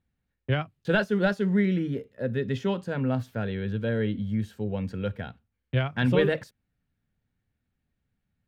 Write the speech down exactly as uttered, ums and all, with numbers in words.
Yeah. So that's a that's a really uh, the, the short term lust value is a very useful one to look at. Yeah. And so with X.